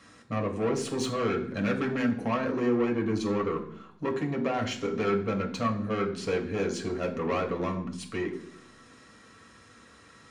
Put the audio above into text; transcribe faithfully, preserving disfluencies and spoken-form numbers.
Not a voice was heard, and every man quietly awaited his order, looking abashed that there had been a tongue heard save his who had the right alone to speak.